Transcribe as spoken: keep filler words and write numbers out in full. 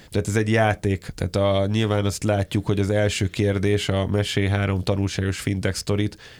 Tehát ez egy játék, tehát a, nyilván azt látjuk, hogy az első kérdés, a Mesélj három tanulságos fintech sztorit,